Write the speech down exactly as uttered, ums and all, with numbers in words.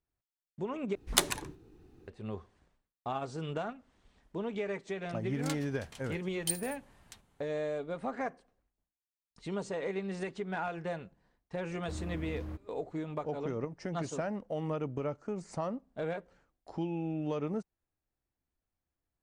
Bunun Nuh ağzından bunu gerekçelendiriyor. yirmi yedide. Evet. yirmi yedide e, ve fakat şimdi mesela elinizdeki mealden tercümesini bir okuyun bakalım. Okuyorum. Çünkü nasıl? Sen onları bırakırsan evet. kullarını